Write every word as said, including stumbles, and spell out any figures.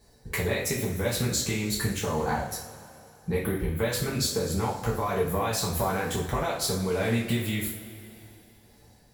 The Collective Investment Schemes Control Act. Negroup Investments does not provide advice on financial products and will only give you